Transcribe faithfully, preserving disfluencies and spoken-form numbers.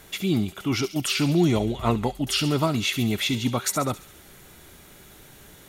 świń, którzy utrzymują albo utrzymywali świnie w siedzibach stada